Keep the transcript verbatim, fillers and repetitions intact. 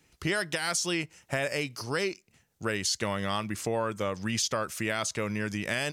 Pierre Gasly had a great race going on before the restart fiasco near the end.